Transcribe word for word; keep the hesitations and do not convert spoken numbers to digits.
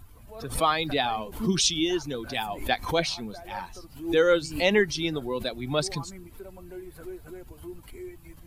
to find out who she is, no doubt. That question was asked. There is energy in the world that we must consume.